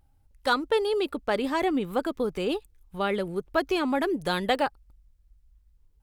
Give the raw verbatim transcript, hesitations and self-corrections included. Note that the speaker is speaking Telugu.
కంపెనీ మీకు పరిహారం ఇవ్వకపోతే, వాళ్ళ ఉత్పత్తి అమ్మడం దండగ.